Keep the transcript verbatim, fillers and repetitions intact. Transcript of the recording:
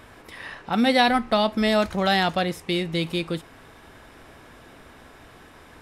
अब मैं जा रहा हूँ टॉप में और थोड़ा यहाँ पर स्पेस देके कुछ